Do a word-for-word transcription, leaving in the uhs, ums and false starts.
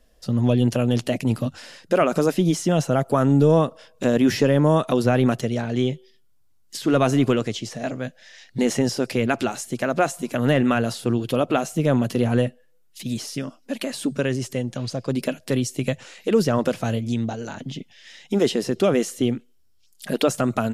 non voglio entrare nel tecnico, però la cosa fighissima sarà quando eh, riusciremo a usare i materiali sulla base di quello che ci serve, nel senso che la plastica la plastica non è il male assoluto, la plastica è un materiale fighissimo perché è super resistente a un sacco di caratteristiche e lo usiamo per fare gli imballaggi. Invece se tu avessi la tua stampante